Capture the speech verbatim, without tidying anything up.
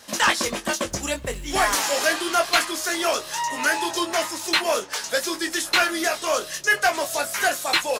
Da, gente, tá pura em perigo. Correndo na paz do Senhor, comendo do nosso suor. Vês o desespero e a dor, nem tá-me a fazer favor.